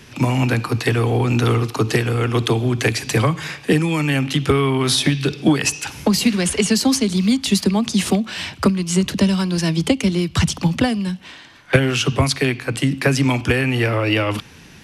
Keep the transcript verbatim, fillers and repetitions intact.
Bon, d'un côté le Rhône, de l'autre côté le, l'autoroute, et cetera. Et nous, on est un petit peu au sud-ouest. Au sud-ouest. Et ce sont ces limites, justement, qui font, comme le disait tout à l'heure un de nos invités, qu'elle est pratiquement pleine. Euh, je pense qu'elle est quasiment pleine. Il y a, il y a